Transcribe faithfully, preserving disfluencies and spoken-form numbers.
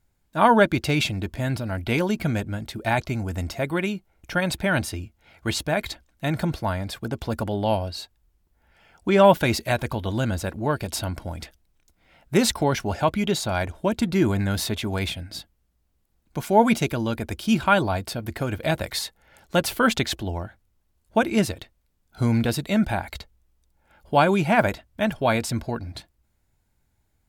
Our reputation depends on our daily commitment to acting with integrity, transparency, respect, and compliance with applicable laws. We all face ethical dilemmas at work at some point. This course will help you decide what to do in those situations. Before we take a look at the key highlights of the Code of Ethics, let's first explore: what is it? Whom does it impact? Why we have it and why it's important.